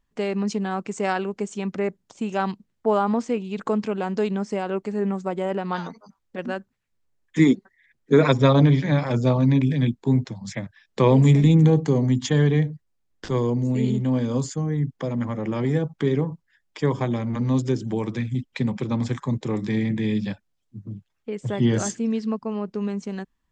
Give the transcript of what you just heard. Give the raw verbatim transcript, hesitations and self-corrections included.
te he mencionado que sea algo que siempre sigamos, podamos seguir controlando y no sea algo que se nos vaya de la mano, ¿verdad? Sí, eh, has dado en el, eh, has dado en el, en el punto, o sea, todo muy Exacto. lindo, todo muy chévere, todo muy Sí, novedoso y para mejorar la vida, pero que ojalá no nos desborde y que no perdamos el control de, de ella. Ujú. Así exacto. es. Así mismo como tú mencionas.